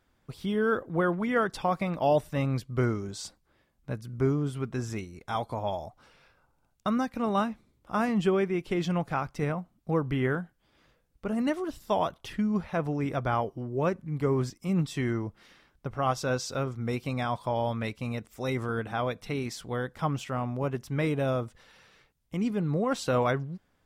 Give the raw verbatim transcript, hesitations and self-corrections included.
Here, where we are talking all things booze. That's booze with the Z, alcohol. I'm not going to lie, I enjoy the occasional cocktail or beer, but I never thought too heavily about what goes into the process of making alcohol, making it flavored, how it tastes, where it comes from, what it's made of. And even more so, I